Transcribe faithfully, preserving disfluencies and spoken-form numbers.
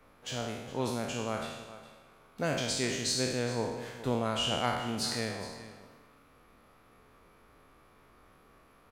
začali označovať najčastejšie svätého Tomáša Akvinského.